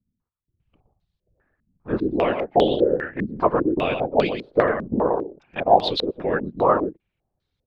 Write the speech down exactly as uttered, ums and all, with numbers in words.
This large boulder is covered by the white star world and also supports large